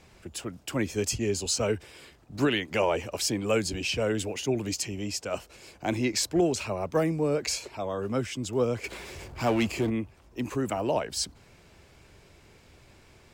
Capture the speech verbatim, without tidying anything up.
for twenty, thirty years or so. Brilliant guy. I've seen loads of his shows, watched all of his T V stuff, and he explores how our brain works, how our emotions work, how we can improve our lives.